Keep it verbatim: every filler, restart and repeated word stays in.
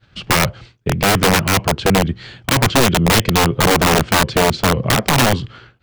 spot. It gave them an opportunity opportunity to make it over the N F L team. So I thought it was